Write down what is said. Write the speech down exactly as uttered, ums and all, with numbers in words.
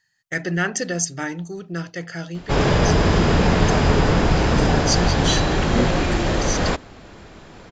Er benannte das Weingut nach der Karibikinsel, die französisch für Drogen heißt.